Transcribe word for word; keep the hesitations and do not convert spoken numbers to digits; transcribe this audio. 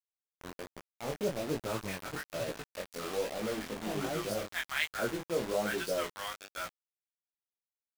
I don't think Ronda does, man. Uh, well, I know you think he does. I think the Ronda does.